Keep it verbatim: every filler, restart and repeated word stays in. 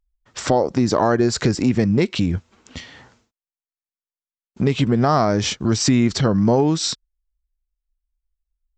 fault these artists, because even Nicki, Nicki Minaj received her most